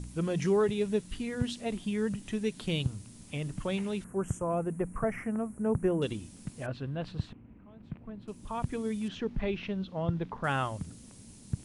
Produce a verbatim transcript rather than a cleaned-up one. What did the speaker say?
The majority of the peers adhered to the king, and plainly foresaw the depression of nobility as a necessary consequence of popular usurpations on the crown.